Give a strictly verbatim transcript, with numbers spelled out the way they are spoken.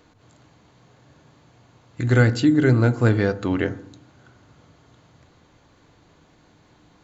играть игры на клавиатуре